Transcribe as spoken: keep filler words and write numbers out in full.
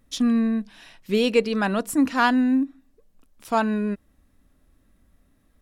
Wege, die man nutzen kann, von